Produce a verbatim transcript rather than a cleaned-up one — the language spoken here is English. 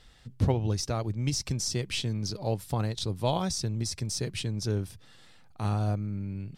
probably start with misconceptions of financial advice and misconceptions of um,